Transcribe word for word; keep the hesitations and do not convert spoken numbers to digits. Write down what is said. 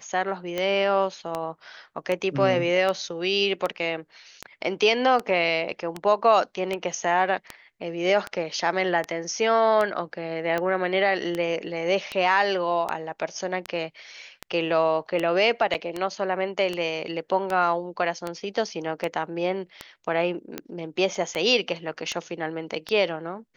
hacer los videos o, o qué tipo de Mm, videos subir, porque entiendo que, que un poco tienen que ser eh, videos que llamen la atención o que de alguna manera le, le deje algo a la persona que, que lo, que lo ve para que no solamente le, le ponga un corazoncito, sino que también por ahí m- me empiece a seguir, que es lo que yo finalmente quiero, ¿no?